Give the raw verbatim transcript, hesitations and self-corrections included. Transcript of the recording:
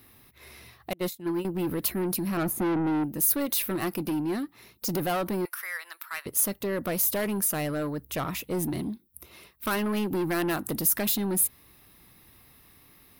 Additionally, we return to how Sam made the switch from academia to developing a career in the private sector by starting Silo with Josh Isman. Finally, we round out the discussion with